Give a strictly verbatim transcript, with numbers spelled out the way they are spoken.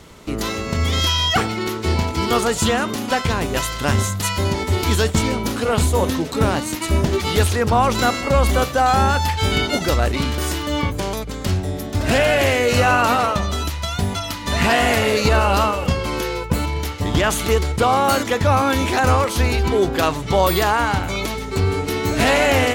Но зачем такая страсть? И зачем красотку красть, если можно просто так уговорить? Эй, я, эй, я, если только конь хороший у ковбоя. Эй!